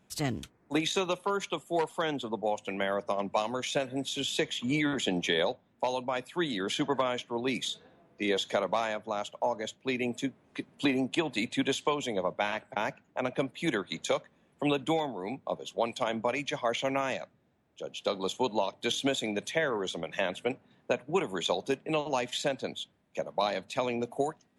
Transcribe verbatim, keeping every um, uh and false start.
Lisa, the first of four friends of the Boston Marathon bomber, sentenced to six years in jail, followed by three years supervised release. Diaz Karabayev last August pleading to pleading guilty to disposing of a backpack and a computer he took from the dorm room of his one-time buddy Jahar Tsarnaev. Judge Douglas Woodlock dismissing the terrorism enhancement that would have resulted in a life sentence. Karabayev telling the court